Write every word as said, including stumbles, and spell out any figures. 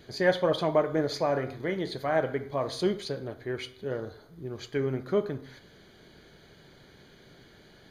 See, that's what I was talking about, it being a slight inconvenience. If I had a big pot of soup sitting up here, uh, you know, stewing and cooking,